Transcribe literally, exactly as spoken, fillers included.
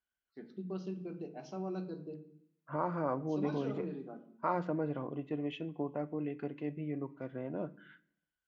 Fifty percent कर दे, ऐसा वाला कर दे। हाँ हाँ, वो समझ देखो रहे हो रिज- मेरी बात? हाँ समझ रहा हूँ, रिजर्वेशन कोटा को लेकर के भी ये लोग कर रहे हैं ना।